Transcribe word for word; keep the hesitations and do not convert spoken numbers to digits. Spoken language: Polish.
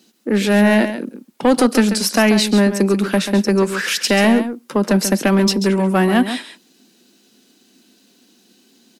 że po to też dostaliśmy tego Ducha Świętego w chrzcie, potem w sakramencie bierzmowania,